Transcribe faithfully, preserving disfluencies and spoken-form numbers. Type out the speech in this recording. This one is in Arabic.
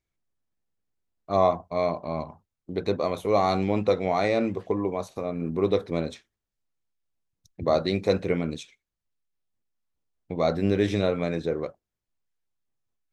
اه اه اه بتبقى مسؤول عن منتج معين بكله، مثلا برودكت مانجر، وبعدين كانتري مانجر، وبعدين ريجنال مانجر بقى.